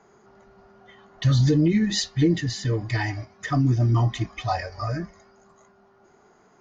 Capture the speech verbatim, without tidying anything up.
Does the new Splinter Cell game come with a multiplayer mode?